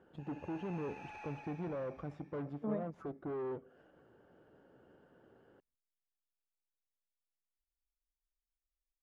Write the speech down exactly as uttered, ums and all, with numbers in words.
type de projet, mais comme je t'ai dit, la principale Oui. différence, c'est que